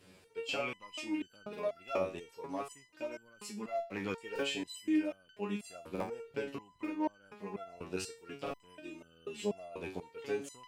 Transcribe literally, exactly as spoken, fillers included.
speciale, dar și militari de la Brigada de Informații, care vor asigura pregătirea și instruirea poliției afgane pentru preluarea problemelor de securitate din zona de competență